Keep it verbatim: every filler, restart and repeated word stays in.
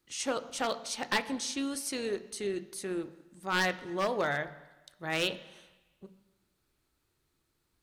cho- cho- cho- I can choose to to to vibe lower, right?